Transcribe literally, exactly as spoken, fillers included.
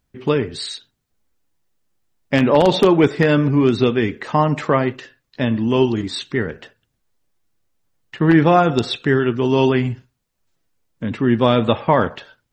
place. And also with him who is of a contrite and lowly spirit, to revive the spirit of the lowly, and to revive the heart